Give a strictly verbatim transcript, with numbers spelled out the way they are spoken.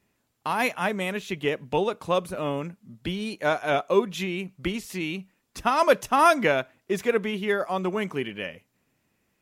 I I managed to get Bullet Club's own B uh, uh, O G B C Tama Tonga is going to be here on the Winkley today.